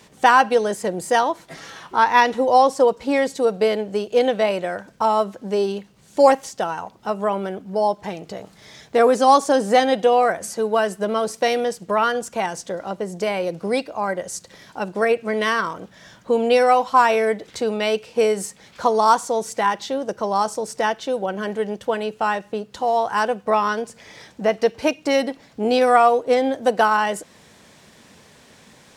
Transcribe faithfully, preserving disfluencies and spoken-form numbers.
fabulous himself, uh, and who also appears to have been the innovator of the fourth style of Roman wall painting. There was also Zenodorus, who was the most famous bronze caster of his day, a Greek artist of great renown, whom Nero hired to make his colossal statue, the colossal statue, one hundred twenty-five feet tall, out of bronze, that depicted Nero in the guise